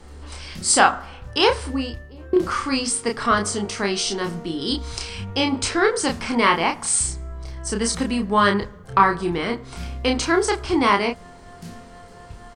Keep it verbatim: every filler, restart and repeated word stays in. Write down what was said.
So if we increase the concentration of B, in terms of kinetics, so this could be one argument, in terms of kinetics,